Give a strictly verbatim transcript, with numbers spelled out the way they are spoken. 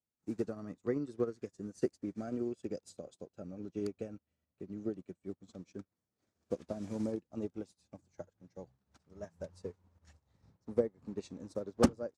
Eager Dynamics range, as well as getting the six-speed manual, so you get the start-stop technology again, giving you really good fuel consumption. Got the downhill mode and the ability to turn off the traction control to the left there too. It's in very good condition inside, as well as I